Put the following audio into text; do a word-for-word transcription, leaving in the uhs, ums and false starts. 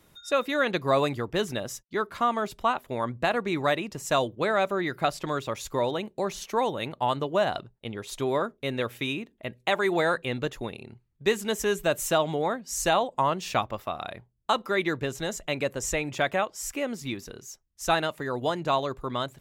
So if you're into growing your business, your commerce platform better be ready to sell wherever your customers are scrolling or strolling on the web, in your store, in their feed, and everywhere in between. Businesses that sell more sell on Shopify. Upgrade your business and get the same checkout Skims uses. Sign up for your one dollar per month